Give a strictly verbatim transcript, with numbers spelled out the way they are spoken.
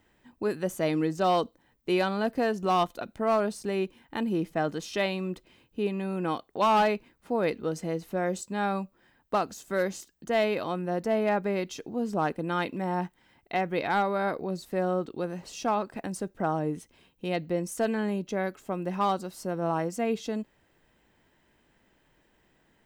With the same result. The onlookers laughed uproariously, and he felt ashamed. He knew not why, for it was his first snow. Buck's first day on the Daya beach was like a nightmare. Every hour was filled with shock and surprise. He had been suddenly jerked from the heart of civilization